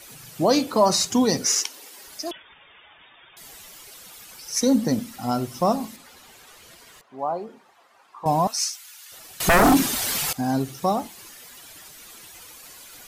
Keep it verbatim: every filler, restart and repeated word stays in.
Y cos two x. Same thing, alpha y cos alpha